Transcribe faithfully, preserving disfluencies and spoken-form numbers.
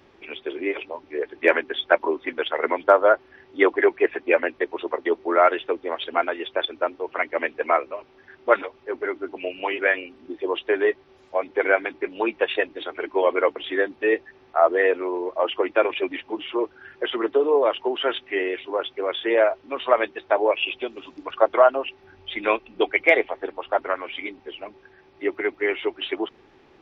en estes días, ¿no? Que efectivamente se está producindo esa remontada e eu creo que efectivamente pues, o Partido Popular esta última semana lle está sentando francamente mal, ¿no? Bueno, eu creo que como moi ben dice vostede, onde realmente moita xente se acercou a ver ao presidente, a ver, a escoitar o seu discurso e sobre todo as cousas que subas que basea non solamente esta boa xestión dos últimos catro anos, sino do que quere facer pos catro anos seguintes, non? E eu creo que eso que se busca